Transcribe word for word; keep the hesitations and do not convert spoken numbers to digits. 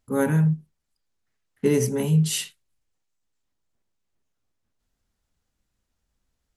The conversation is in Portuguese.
Agora, felizmente.